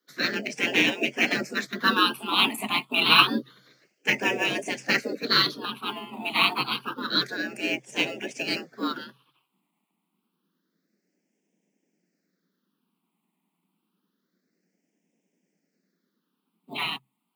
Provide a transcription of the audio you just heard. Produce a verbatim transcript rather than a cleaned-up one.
wenn ich denke, wir können ja zum Beispiel drei mal zu neun ist ja direkt Milan. Da können wir uns ja treffen vielleicht und dann von Milan dann einfach ein Auto irgendwie zwingen durch die Gegend kurven. Ja.